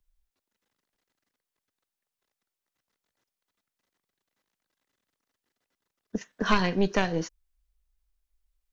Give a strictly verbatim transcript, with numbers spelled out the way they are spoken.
はい、見たいです。